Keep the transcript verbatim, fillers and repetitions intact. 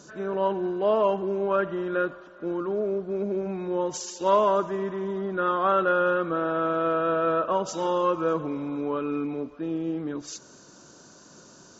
ليسخر الله وجلت قلوبهم والصابرين على ما أصابهم والمقيم الصلاة